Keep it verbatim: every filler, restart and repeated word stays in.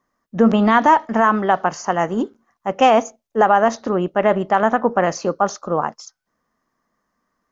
Dominada Ramla per Saladí, aquest la va destruir per evitar la recuperació pels croats.